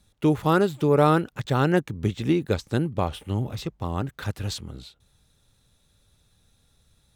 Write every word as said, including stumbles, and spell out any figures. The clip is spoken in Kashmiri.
طوفانس دوران اچانک بجلی گژھنن باسنوو اسہ پان خطرس منٛز۔